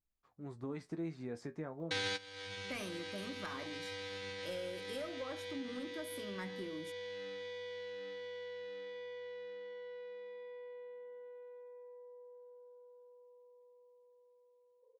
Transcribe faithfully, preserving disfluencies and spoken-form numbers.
Uns dois, três dias. Você tem algum? Tenho, tenho vários. É, eu gosto muito assim, Matheus.